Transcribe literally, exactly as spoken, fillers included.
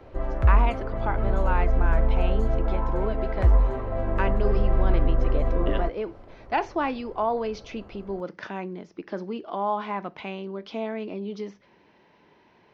I had to compartmentalize my pain to get through it because I knew he wanted me to get through it. Yeah. But it that's why you always treat people with kindness, because we all have a pain we're carrying, and you just